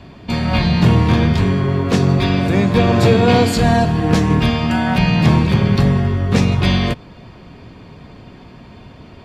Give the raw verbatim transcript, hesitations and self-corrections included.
Think I'm just happy.